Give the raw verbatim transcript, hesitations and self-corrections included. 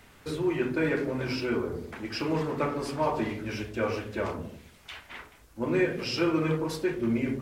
Те, як вони жили, якщо можна так назвати їхнє життя життям. Вони жили не в простих домівках,